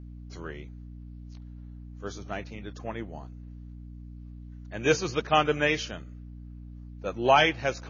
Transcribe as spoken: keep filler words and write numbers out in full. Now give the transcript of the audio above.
three, verses nineteen to twenty-one. And this is the condemnation, that light has